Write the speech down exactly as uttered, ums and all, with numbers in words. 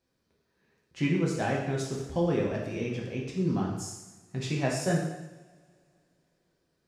Judy was diagnosed with polio at the age of eighteen months, and she has since